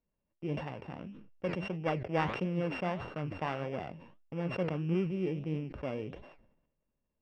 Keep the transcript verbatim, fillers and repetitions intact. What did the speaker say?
the entire time. But just like watching yourself from far away. Almost like a movie is being played.